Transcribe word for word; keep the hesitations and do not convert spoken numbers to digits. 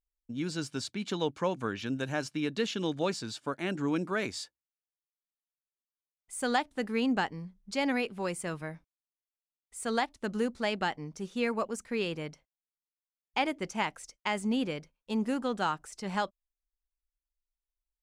Uses the Speechelo Pro version that has the additional voices for Andrew and Grace. Select the green button, Generate VoiceOver. Select the blue play button to hear what was created. Edit the text, as needed, in Google Docs to help